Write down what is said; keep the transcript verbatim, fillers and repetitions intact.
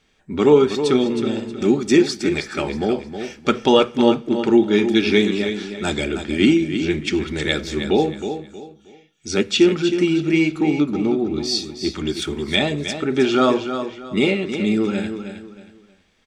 Бровь темная двух девственных холмов, под полотном упругое движение, нога любви, жемчужный ряд зубов. Зачем же ты, еврейка, улыбнулась, и по лицу румянец пробежал? Нет, милая,